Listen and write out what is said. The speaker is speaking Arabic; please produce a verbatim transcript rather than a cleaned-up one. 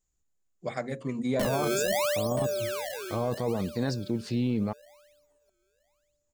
وحاجات من دي يعني اه كويسه. اه اه طبعا في ناس بتقول فيه